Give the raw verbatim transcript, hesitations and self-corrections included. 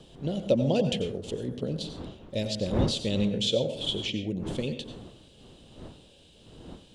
Not the mud turtle, Fairy Prince, asked Alice, fanning herself so she wouldn't faint.